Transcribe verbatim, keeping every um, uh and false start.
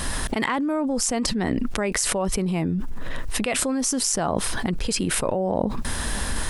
An admirable sentiment breaks forth in him, forgetfulness of self and pity for all.